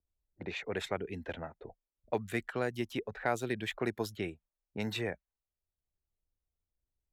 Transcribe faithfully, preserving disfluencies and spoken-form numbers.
když odešla do internátu. Obvykle děti odcházely do školy později, jenže